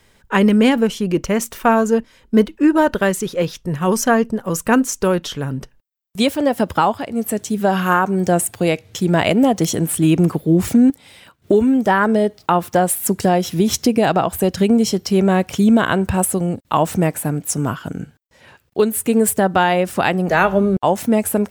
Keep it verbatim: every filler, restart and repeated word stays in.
Eine mehrwöchige Testphase mit über dreißig echten Haushalten aus ganz Deutschland. Wir von der Verbraucherinitiative haben das Projekt Klima änder dich ins Leben gerufen, um damit auf das zugleich wichtige, aber auch sehr dringliche Thema Klimaanpassung aufmerksam zu machen. Uns ging es dabei vor allen Dingen darum, Aufmerksamkeit